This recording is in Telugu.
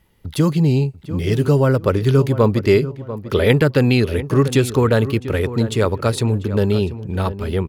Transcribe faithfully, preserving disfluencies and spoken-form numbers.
ఉద్యోగిని నేరుగా వాళ్ళ పరిధిలోకి పంపితే క్లయింట్ అతన్ని రిక్రూట్ చేసుకోవడానికి ప్రయత్నించే అవకాశం ఉంటుందని నా భయం.